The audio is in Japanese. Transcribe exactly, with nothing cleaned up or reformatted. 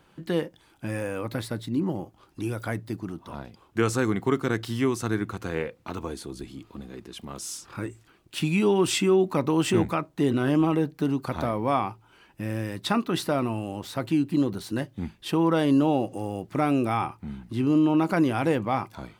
で、えー、私たちにも利が返ってくると、はい、では最後にこれから起業される方へアドバイスをぜひお願いいたします。はい、起業しようかどうしようかって悩まれてる方は、うんはいえー、ちゃんとしたあの先行きのですね、うん、将来のプランが自分の中にあれば、うんはい、